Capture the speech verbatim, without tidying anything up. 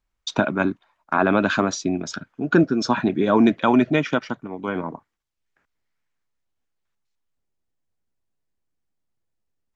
المستقبل على مدى خمس سنين مثلا، ممكن تنصحني بايه، او نت... او نتناقش فيها بشكل موضوعي مع بعض؟